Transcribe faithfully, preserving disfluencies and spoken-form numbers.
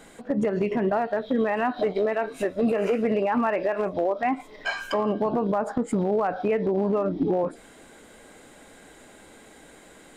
फिर जल्दी ठंडा होता है, फिर मैं ना फ्रिज में रख देती हूँ जल्दी। बिल्लियाँ हमारे घर में बहुत हैं तो उनको तो बस खुशबू आती है दूध और गोश्त।